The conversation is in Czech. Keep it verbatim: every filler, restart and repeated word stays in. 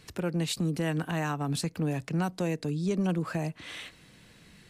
pro dnešní den a já vám řeknu, jak na to je to jednoduché.